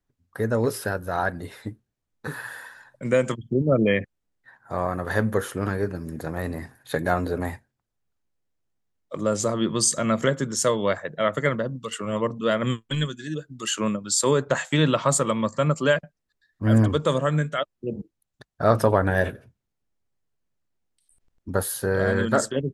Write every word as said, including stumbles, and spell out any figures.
كده بص هتزعلني. ده انت برشلونة ولا ايه؟ اه انا بحب برشلونة جدا من زمان، يعني شجعه من زمان. والله يا صاحبي بص انا فرحت لسبب واحد. انا على فكره انا بحب برشلونه برضو، يعني انا من مدريد بحب برشلونه، بس هو التحفيل اللي حصل لما طلعنا طلعت. عرفت امم. انت فرحان ان انت عارف. اه طبعا عارف. بس يعني آه، لا. بالنسبه لي